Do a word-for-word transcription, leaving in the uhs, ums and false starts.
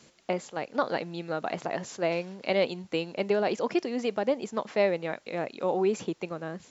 as like not like meme lah, but as like a slang and then in thing, and they were like it's okay to use it, but then it's not fair when you're you're you're always hating on us.